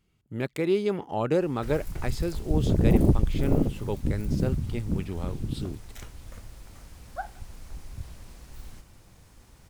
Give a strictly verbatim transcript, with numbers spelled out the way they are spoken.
مےٚ کَرے یِم آرڈر مگر اَسہِ حظ اوس گرِ فنکشن سُہ گوٚو کینسل کینٛہہ وجوٗہاتو سۭتۍ